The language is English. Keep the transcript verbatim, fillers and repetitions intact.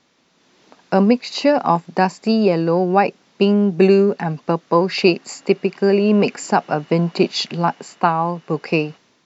A mixture of dusty yellow white pink blue and purple shades typically makes up A vintage style bouquet